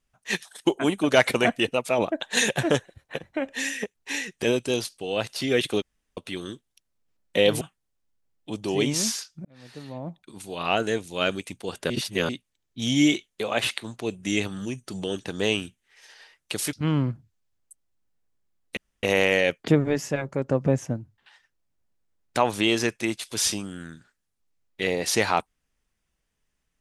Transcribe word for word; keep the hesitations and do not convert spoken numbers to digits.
O único lugar que eu não entendo é pra lá. Teletransporte, eu acho que eu coloquei top um. É vo- Sim, o sim, dois. é muito bom. Voar, né? Voar é muito importante, né? E eu acho que um poder muito bom também, que eu fui. Hum, É, deixa eu ver se é o que eu tô pensando. talvez é ter, tipo assim, é, ser rápido.